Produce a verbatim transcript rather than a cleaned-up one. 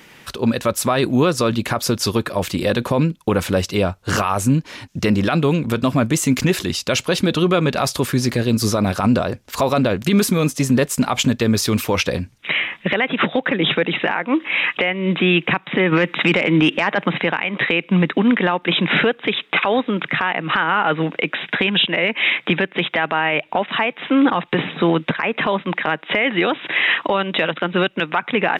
Um etwa zwei Uhr soll die Kapsel zurück auf die Erde kommen oder vielleicht eher rasen, denn die Landung wird noch mal ein bisschen knifflig. Da sprechen wir drüber mit Astrophysikerin Susanna Randall. Frau Randall, wie müssen wir uns diesen letzten Abschnitt der Mission vorstellen? Relativ ruckelig, würde ich sagen, denn die Kapsel wird wieder in die Erdatmosphäre eintreten mit unglaublichen vierzigtausend Kilometer pro Stunde, also extrem schnell. Die wird sich dabei aufheizen auf bis zu dreitausend Grad Celsius und ja, das Ganze wird eine wackelige